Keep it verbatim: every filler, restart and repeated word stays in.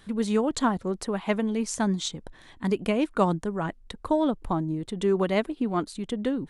It was your title to a heavenly sonship, and it gave God the right to call upon you to do whatever He wants you to do.